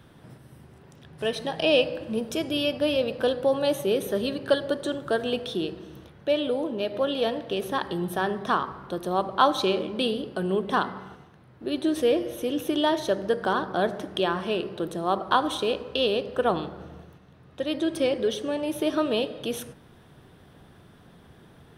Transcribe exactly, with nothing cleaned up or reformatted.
प्रश्न एक, नीचे दिए गए विकल्पों में से सही विकल्प चुनकर लिखिए। पहलू, नेपोलियन कैसा इंसान था? तो जवाब आवशे डी, अनूठा। बीजू से सिलसिला शब्द का अर्थ क्या है? तो जवाब आवशे ए, क्रम। त्रीजू छे, दुश्मनी से हमें किस